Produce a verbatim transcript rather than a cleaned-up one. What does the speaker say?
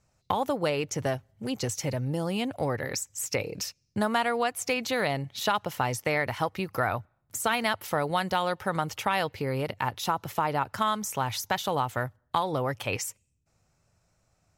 all the way to the we just hit a million orders stage. No matter what stage you're in, Shopify's there to help you grow. Sign up for a one dollar per month trial period at shopify.com slash special offer, all lowercase.